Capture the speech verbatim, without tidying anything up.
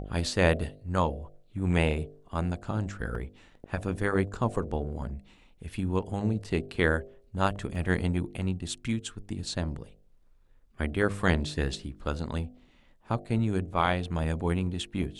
I said, "No, you may, on the contrary, have a very comfortable one, if you will only take care not to enter into any disputes with the assembly." "My dear friend," says he pleasantly, "how can you advise my avoiding disputes?